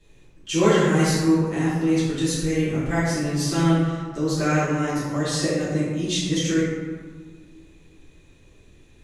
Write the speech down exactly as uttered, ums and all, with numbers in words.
Georgia high school athletes participating or practicing in the sun. Those guidelines are set, I think, each district